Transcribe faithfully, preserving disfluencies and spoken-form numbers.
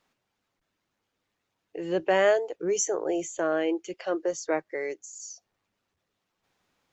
The band recently signed to Compass Records.